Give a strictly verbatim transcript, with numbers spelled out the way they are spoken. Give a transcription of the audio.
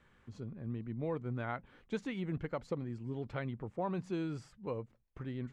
and maybe more than that, just to even pick up some of these little tiny performances of pretty interesting